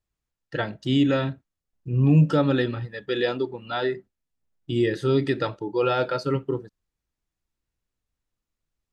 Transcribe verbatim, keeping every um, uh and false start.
tranquila, nunca me la imaginé peleando con nadie y eso de que tampoco le haga caso a los profesores.